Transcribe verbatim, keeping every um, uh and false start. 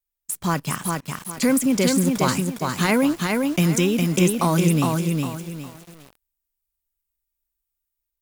Podcast. Podcast. Terms and conditions, Terms and conditions apply. apply. Hiring, hiring, Indeed, Indeed is all you need. All you need.